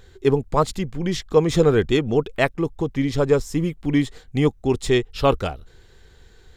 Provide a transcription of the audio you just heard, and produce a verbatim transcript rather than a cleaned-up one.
এবং পাঁচটি পুলিশ কমিশনারেটে মোট এক লক্ষ তিরিশ হাজার সিভিক পুলিশ নিয়োগ করছে সরকার